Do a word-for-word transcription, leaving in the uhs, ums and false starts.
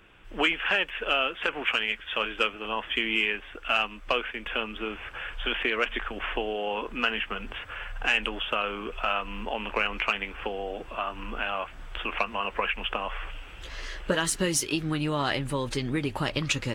We've had uh, several training exercises over the last few years, um, both in terms of sort of theoretical for management and also um, on-the-ground training for um, our sort of frontline operational staff. But I suppose even when you are involved in really quite intricate